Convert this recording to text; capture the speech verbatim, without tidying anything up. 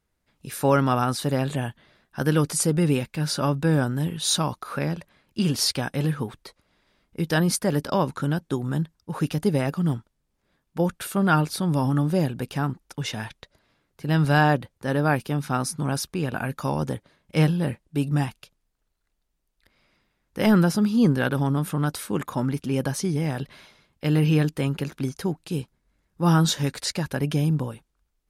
I form av hans föräldrar hade låtit sig bevekas av böner, sakskäl, ilska eller hot, utan istället avkunnat domen och skickat iväg honom, bort från allt som var honom välbekant och kärt, till en värld där det varken fanns några spelarkader eller Big Mac. Det enda som hindrade honom från att fullkomligt ledas ihjäl eller helt enkelt bli tokig var hans högt skattade Gameboy.